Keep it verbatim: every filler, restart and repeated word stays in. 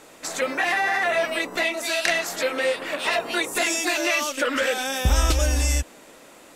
Everything's an instrument. Everything's an instrument.